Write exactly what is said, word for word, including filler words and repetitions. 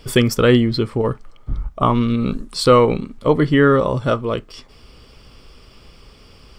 the things that I use it for. Um, so over here I'll have like